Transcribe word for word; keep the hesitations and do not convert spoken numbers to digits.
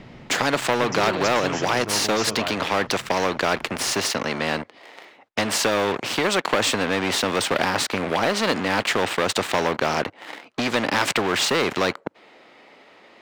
trying to follow God well and why it's so stinking hard to follow God consistently, man. And so here's a question that maybe some of us were asking. Why isn't it natural for us to follow God even after we're saved? Like,